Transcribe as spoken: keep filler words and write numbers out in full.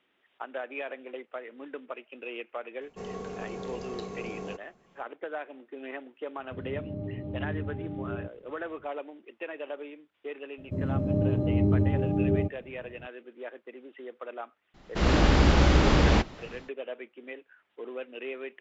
அந்த அதிகாரங்களை மீண்டும் பறிக்கின்ற ஏற்பாடுகள் இப்போது தெரிகின்றன. அடுத்ததாக மிக முக்கியமான விடயம், ஜனாதிபதி எவ்வளவு காலமும் எத்தனை தடவையும் தேர்தலில் நிற்கலாம் என்ற அந்த ஏற்பாட்டை அல்லது நிறைவேற்று அதிகார ஜனாதிபதியாக தெரிவு செய்யப்படலாம். இரண்டு தடவைக்கு மேல் ஒருவர் நிறைவேற்று